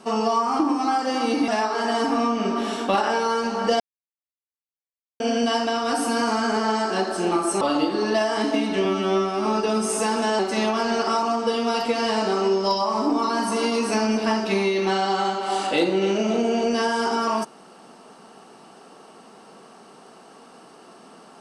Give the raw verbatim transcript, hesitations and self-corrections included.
الله عليه لعنهم وأعد جهنم وساءت مصيرا ولله جنود السماوات والأرض وكان الله عزيزا حكيما إنا